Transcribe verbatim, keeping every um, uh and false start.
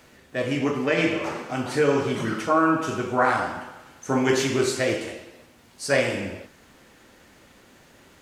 that he would labor until he returned to the ground from which he was taken, saying,